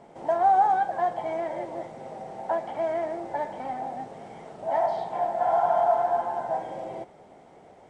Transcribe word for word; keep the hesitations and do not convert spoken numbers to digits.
Lord, I can, I can, I can. That's your love.